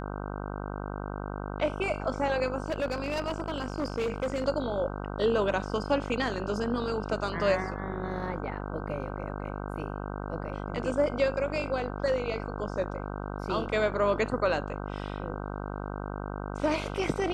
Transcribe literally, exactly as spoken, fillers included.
Es que, o sea, lo que pasa, lo que a mí me pasa con la sushi es que siento como lo grasoso al final, entonces no me gusta tanto eso. Ah, ya, ok, ok, ok, sí, ok. entiendo. Entonces yo creo que igual pediría el cocosete, Sí. aunque me provoque chocolate. Mm. ¿Sabes qué sería